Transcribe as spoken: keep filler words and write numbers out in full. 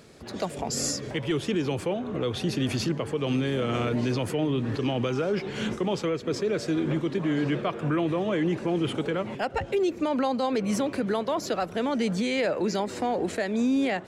Tout en France. Et puis aussi les enfants. Là aussi, c'est difficile parfois d'emmener euh, des enfants, notamment en bas âge. Comment ça va se passer? Là, c'est du côté du, du parc Blandan et uniquement de ce côté-là? Alors, pas uniquement Blandan, mais disons que Blandan sera vraiment dédié aux enfants, aux familles.